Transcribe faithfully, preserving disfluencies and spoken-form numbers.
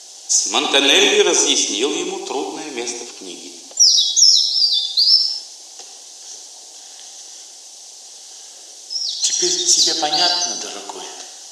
Монтанелли разъяснил ему трудное место в книге. Теперь тебе понятно, дорогой?